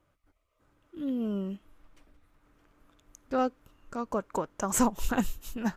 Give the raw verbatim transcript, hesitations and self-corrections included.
อืมก็ก็กดกดทั้งสองอันนะ